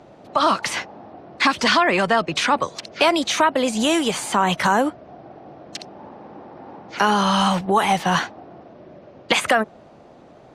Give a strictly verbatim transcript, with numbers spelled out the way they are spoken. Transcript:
Box. Have to hurry or there'll be trouble. The only trouble is you, you psycho. Oh, whatever. Let's go.